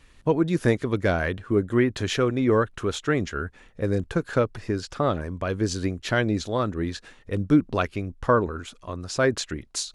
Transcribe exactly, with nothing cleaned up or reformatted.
What would you think of a guide who agreed to show New York to a stranger and then took up his time by visiting Chinese laundries and bootblacking parlors on the side streets?